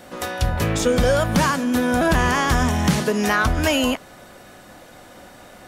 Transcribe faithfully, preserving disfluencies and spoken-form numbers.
So look right in her eye, but not me.